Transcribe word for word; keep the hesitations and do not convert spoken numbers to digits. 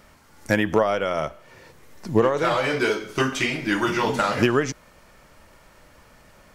And he brought, uh, what the are Italian, they? The thirteen, the original Italian. The original.